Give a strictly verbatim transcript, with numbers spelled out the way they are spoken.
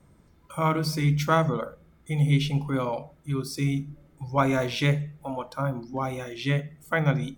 How to say traveler in Haitian Creole? You'll say voyager one more time. Voyager. Finally,